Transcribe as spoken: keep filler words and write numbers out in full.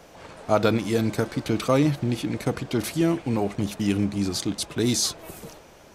Aber dann eher in Kapitel drei, nicht in Kapitel vier und auch nicht während dieses Let's Plays.